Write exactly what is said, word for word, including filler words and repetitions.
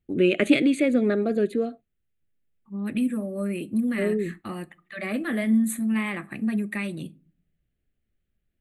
Về à, chị đã đi xe giường nằm bao giờ chưa? Ờ, đi rồi nhưng mà Ừ. ờ, từ đấy mà lên Sơn La là khoảng bao nhiêu cây nhỉ?